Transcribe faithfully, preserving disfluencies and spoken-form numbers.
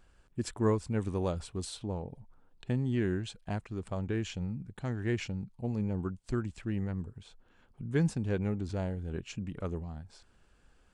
Its growth, nevertheless, was slow. Ten years after the foundation, the congregation only numbered thirty-three members, but Vincent had no desire that it should be otherwise.